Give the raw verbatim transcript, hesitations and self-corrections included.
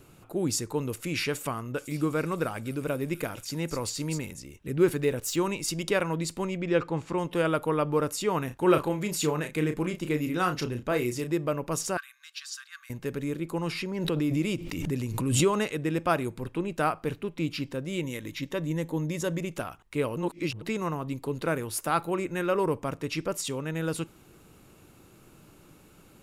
cui secondo Fish e Fund il governo Draghi dovrà dedicarsi nei prossimi mesi. Le due federazioni si dichiarano disponibili al confronto e alla collaborazione, con la convinzione che le politiche di rilancio del paese debbano passare necessariamente per il riconoscimento dei diritti, dell'inclusione e delle pari opportunità per tutti i cittadini e le cittadine con disabilità, che oggi continuano ad incontrare ostacoli nella loro partecipazione nella società.